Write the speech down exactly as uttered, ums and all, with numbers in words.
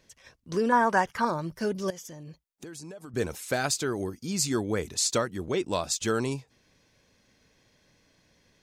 Blue Nile dot com, code LISTEN. There's never been a faster or easier way to start your weight loss journey